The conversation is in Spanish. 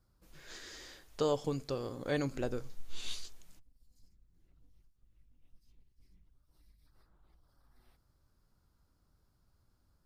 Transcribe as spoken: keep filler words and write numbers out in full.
Todo junto en un plato.